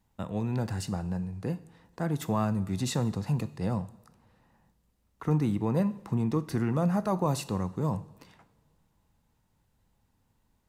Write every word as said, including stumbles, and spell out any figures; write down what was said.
어느 날 다시 만났는데 딸이 좋아하는 뮤지션이 더 생겼대요. 그런데 이번엔 본인도 들을만 하다고 하시더라고요.